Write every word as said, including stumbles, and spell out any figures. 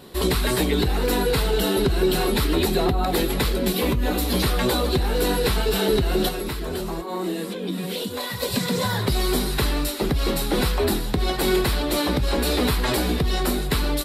I sing it la la la la la la, really darling. King of the jungle, la la la la la la, on it. King of the jungle.